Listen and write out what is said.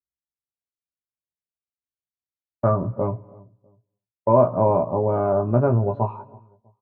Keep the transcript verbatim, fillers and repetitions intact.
فاهمك اه. هو هو هو مثلا هو صح.